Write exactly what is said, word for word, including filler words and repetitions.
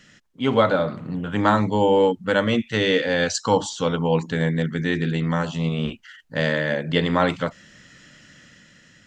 Io guarda, rimango veramente eh, scosso alle volte nel, nel vedere delle immagini eh, di animali trattati